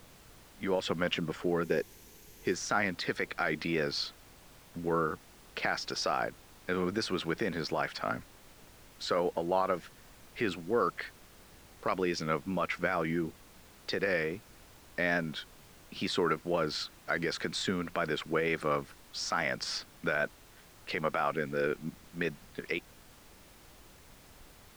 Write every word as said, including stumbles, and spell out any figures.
You also mentioned before that his scientific ideas were cast aside, and this was within his lifetime. So a lot of his work probably isn't of much value today, and he sort of was, I guess, consumed by this wave of science that came about in the mid eight